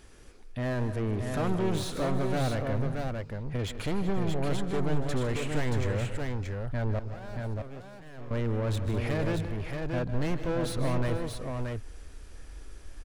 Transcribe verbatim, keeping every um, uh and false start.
And the thunders of the Vatican, his kingdom was given to a stranger, and the family was beheaded at Naples on a